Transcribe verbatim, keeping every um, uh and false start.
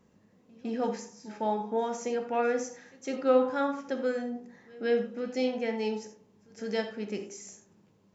He hopes for more Singaporeans to grow comfortable with putting their names to their critics